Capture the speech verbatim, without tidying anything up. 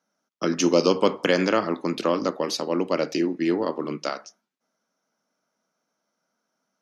El jugador pot prendre el control de qualsevol operatiu viu a voluntat.